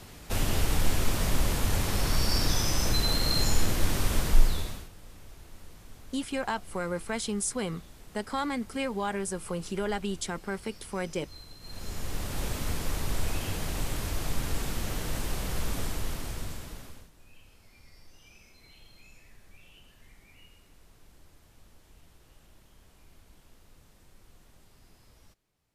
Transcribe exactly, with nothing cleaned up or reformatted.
If you're up for a refreshing swim, the calm and clear waters of Fuengirola Beach are perfect for a dip.